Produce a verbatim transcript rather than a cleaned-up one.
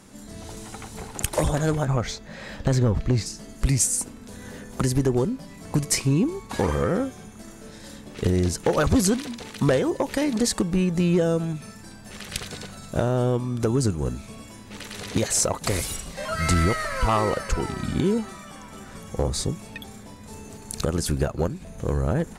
Oh, another white horse. Let's go, please, please. Could this be the one? Good team, or it is? Oh, a wizard male. Okay, this could be the um um the wizard one. Yes. Okay. Diopala tree. Awesome. At least we got one. All right.